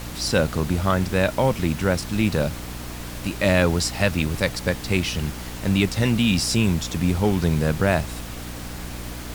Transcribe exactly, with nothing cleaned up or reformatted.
circle behind their oddly dressed leader. The air was heavy with expectation, and the attendees seemed to be holding their breath.